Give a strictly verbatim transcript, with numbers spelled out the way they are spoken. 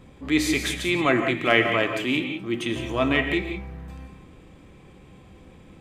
be sixty multiplied by three, which is one hundred eighty.